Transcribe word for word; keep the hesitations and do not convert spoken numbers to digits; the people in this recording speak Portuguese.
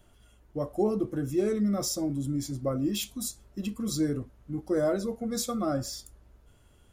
O acordo previa a eliminação dos mísseis balísticos e de cruzeiro, nucleares ou convencionais.